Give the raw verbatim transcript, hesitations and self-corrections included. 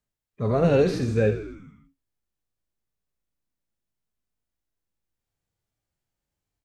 طب انا هغش ازاي؟